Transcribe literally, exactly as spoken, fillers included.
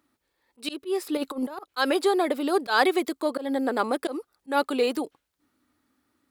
GPS లేకుండా Amazon అడవిలో దారి వెతుక్కోగలనన్న నమ్మకం నాకు లేదు.